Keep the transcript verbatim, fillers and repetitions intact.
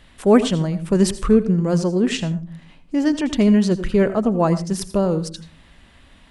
Fortunately for this prudent resolution, his entertainers appeared otherwise disposed.